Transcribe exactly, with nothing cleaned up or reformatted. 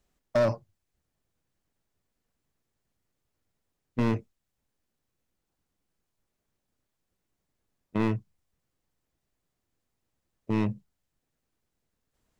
اه. امم. امم. امم.